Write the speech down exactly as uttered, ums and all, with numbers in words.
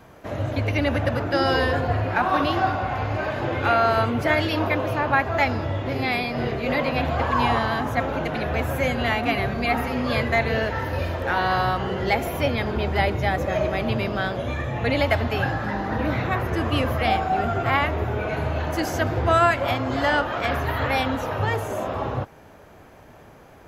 Kita kena betul-betul apa ni um, jalinkan persahabatan dengan you know dengan kita punya siapa kita punya person lah kan. Mimi rasa ini antara um, lesson yang Mimi belajar sekarang, di mana memang benda lain tak penting. You have to be a friend. You have to support and love as friends first.